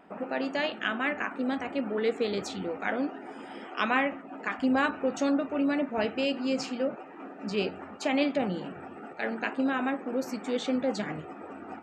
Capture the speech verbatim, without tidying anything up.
উপকারিতায় আমার কাকিমা তাকে বলে ফেলেছিল, কারণ আমার কাকিমা প্রচণ্ড পরিমাণে ভয় পেয়ে গিয়েছিল যে চ্যানেলটা নিয়ে, কারণ কাকিমা আমার পুরো সিচুয়েশনটা জানে।